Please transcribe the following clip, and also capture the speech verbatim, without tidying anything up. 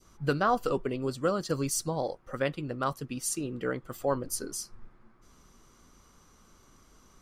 The mouth opening was relatively small, preventing the mouth to be seen during performances.